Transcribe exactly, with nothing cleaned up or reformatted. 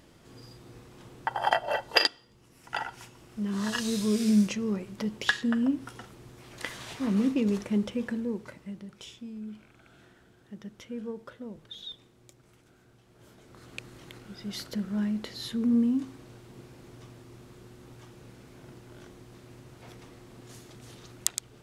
Now we will enjoy the tea. Or maybe we can take a look at the tea at the tablecloth. Is this the right zooming?